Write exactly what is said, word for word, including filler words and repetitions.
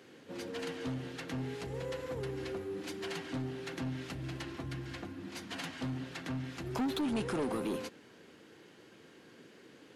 Kulturni krugovi.